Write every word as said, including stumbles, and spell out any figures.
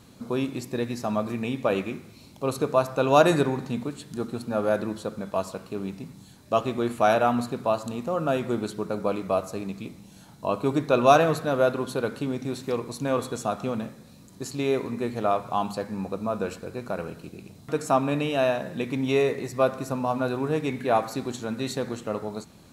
कोई इस तरह की सामग्री नहीं पाई गई, पर उसके पास तलवारें ज़रूर थीं कुछ, जो कि उसने अवैध रूप से अपने पास रखी हुई थी। बाकी कोई फायर आर्म उसके पास नहीं था और ना ही कोई विस्फोटक वाली बात सही निकली। और क्योंकि तलवारें उसने अवैध रूप से रखी हुई थी उसके और उसने और उसके साथियों ने, इसलिए उनके खिलाफ आर्म्स एक्ट में मुकदमा दर्ज करके कार्रवाई की गई है। अब तक सामने नहीं आया है, लेकिन ये इस बात की संभावना ज़रूर है कि इनकी आपसी कुछ रंजिश है कुछ लड़कों के।